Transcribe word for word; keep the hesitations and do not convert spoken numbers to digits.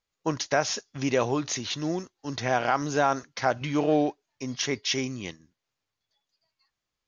Und das wiederholt sich nun unter Ramsan Kadyrov in Tschetschenien.